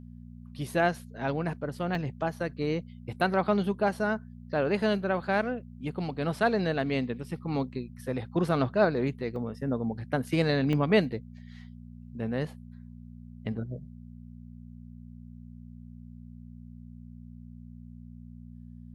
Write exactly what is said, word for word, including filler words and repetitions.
Quizás a algunas personas les pasa que están trabajando en su casa, claro, dejan de trabajar y es como que no salen del ambiente, entonces como que se les cruzan los cables, ¿viste? Como diciendo, como que están, siguen en el mismo ambiente, ¿entendés? Entonces,